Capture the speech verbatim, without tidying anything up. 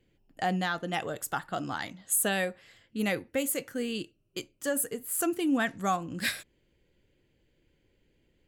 and now the network's back online. So, you know, basically it does, it's something went wrong.